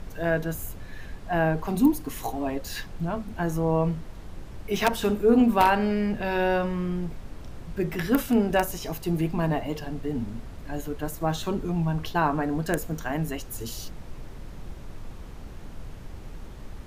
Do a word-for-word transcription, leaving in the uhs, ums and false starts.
äh, des äh, Konsums gefreut. Ne? Also ich habe schon irgendwann ähm, begriffen, dass ich auf dem Weg meiner Eltern bin. Also das war schon irgendwann klar. Meine Mutter ist mit dreiundsechzig